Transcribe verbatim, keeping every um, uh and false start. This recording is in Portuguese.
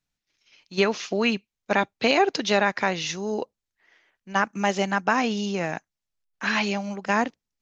E eu fui para perto de Aracaju, na- mas é na Bahia. Ai, é um lugar.